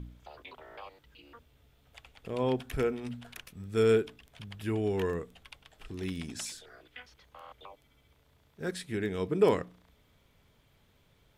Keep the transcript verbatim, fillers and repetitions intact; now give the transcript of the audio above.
Open the door, please. Executing open door.